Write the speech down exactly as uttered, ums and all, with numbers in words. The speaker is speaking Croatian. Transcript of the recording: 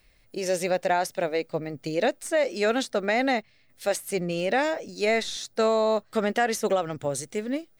izazivati rasprave i komentirati se. I ono što mene fascinira je što komentari su uglavnom pozitivni.